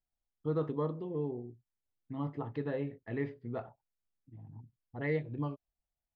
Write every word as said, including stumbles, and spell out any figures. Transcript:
خططي برضو ان انا اطلع كده ايه الف بقى، يعني اريح دماغي.